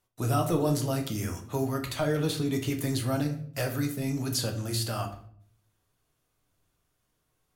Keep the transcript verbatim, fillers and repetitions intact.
Without the ones like you, who work tirelessly to keep things running, everything would suddenly stop.